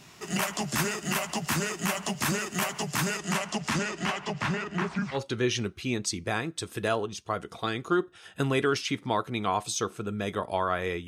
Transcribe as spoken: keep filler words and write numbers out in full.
Health Division of P N C Bank to Fidelity's Private Client Group, and later as Chief Marketing Officer for the mega R I A